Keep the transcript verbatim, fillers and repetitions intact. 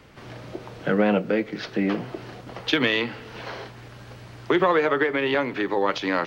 I ran a Bakersfield. Jimmy, we probably have a great many young people watching our